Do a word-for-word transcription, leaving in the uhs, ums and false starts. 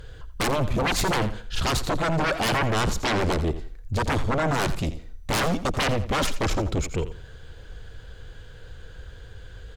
আমি ভেবেছিলাম স্বাস্থ্যকেন্দ্রে আরো নার্স পাওয়া যাবে, যেটা হলো না আর কি, তাই এতে আমি বেশ অসন্তুষ্ট।